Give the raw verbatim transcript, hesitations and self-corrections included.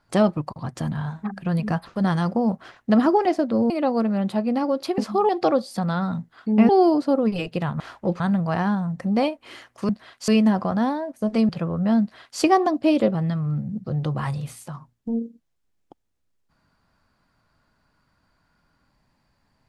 잡아볼 것 같잖아. 그러니까 그건 안 하고, 그다음에 학원에서도 이라고 그러면 자기네 학원 체면 서로 떨어지잖아. 음. 서로 서로 얘기를 안 하는 거야. 근데 구인하거나 선생님 들어보면 시간당 페이를 받는 분도 많이 있어. 음.